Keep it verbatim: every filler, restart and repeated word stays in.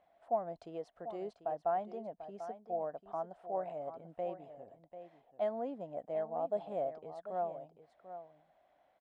Deformity is produced by binding a piece of board upon the forehead in babyhood and leaving it there while the head is growing.